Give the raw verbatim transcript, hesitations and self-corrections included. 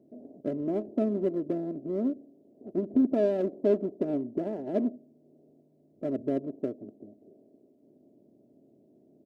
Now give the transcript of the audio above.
and not things that are down here. We keep our eyes focused on God and above the circumstances.